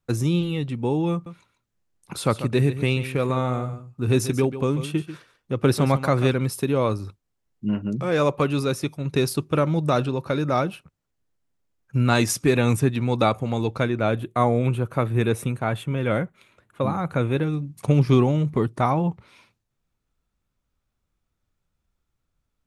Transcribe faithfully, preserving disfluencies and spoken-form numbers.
casinha, de boa. Só que de repente ela recebeu o punch e apareceu uma caveira misteriosa. Uhum. Aí ela pode usar esse contexto pra mudar de localidade, na esperança de mudar pra uma localidade aonde a caveira se encaixe melhor. Falar, ah, a caveira conjurou um portal.